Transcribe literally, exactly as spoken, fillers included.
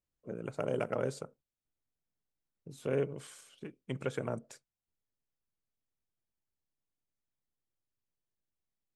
pues le sale de la cabeza. Eso es uf, sí, impresionante.